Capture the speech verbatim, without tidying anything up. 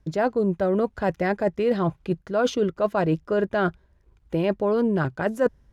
म्हज्या गुंतवणूक खात्यांखातीर हांव कितलो शुल्क फारीक करतां तें पळोवन नाकाच जाता.